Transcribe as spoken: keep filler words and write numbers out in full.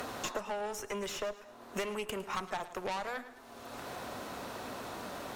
the holes in the ship, then we can pump out the water.